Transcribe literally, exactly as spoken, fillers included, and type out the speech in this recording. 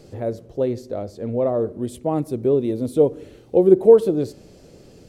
has placed us and what our responsibility is. And so over the course of this